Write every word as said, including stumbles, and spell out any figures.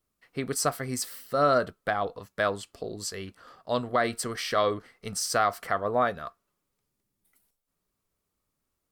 He would suffer his third bout of Bell's palsy on way to a show in South Carolina.